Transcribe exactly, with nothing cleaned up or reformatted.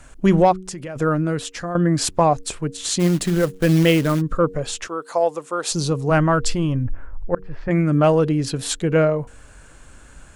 We walked together in those charming spots which seemed to have been made on purpose to recall the verses of Lamartine or to sing the melodies of Scudo.